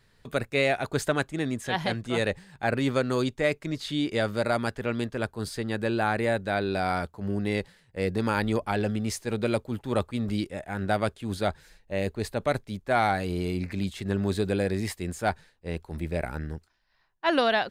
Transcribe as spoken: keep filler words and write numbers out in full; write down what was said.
Perché a questa mattina inizia il ecco. cantiere, arrivano i tecnici e avverrà materialmente la consegna dell'area dal comune eh, Demanio al Ministero della Cultura, quindi eh, andava chiusa eh, questa partita e il Glici nel Museo della Resistenza eh, conviveranno. Allora,